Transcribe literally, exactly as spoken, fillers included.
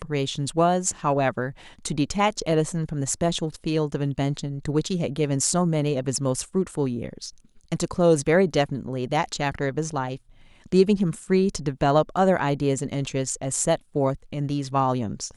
aspirations was, however, to detach Edison from the special field of invention to which he had given so many of his most fruitful years, and to close very definitely that chapter of his life, leaving him free to develop other ideas and interests as set forth in these volumes.